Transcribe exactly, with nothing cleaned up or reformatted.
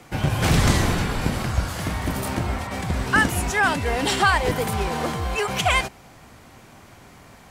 I'm stronger and hotter than you. You can't...